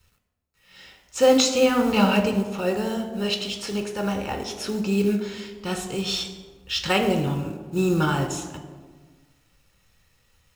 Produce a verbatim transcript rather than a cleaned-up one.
Zur Entstehung der heutigen Folge möchte ich zunächst einmal ehrlich zugeben, dass ich streng genommen niemals